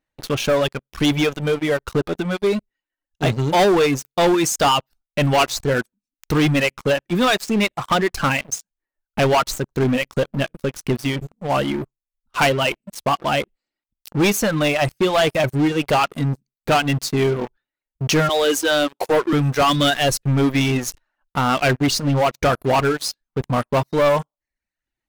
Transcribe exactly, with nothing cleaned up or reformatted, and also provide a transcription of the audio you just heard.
will show like a preview of the movie or a clip of the movie. Mm-hmm. I always, always stop and watch their three-minute clip. Even though I've seen it a hundred times, I watch the three-minute clip Netflix gives you while you highlight and spotlight. Recently, I feel like I've really got in, gotten into journalism, courtroom drama-esque movies. Uh, I recently watched Dark Waters with Mark Ruffalo.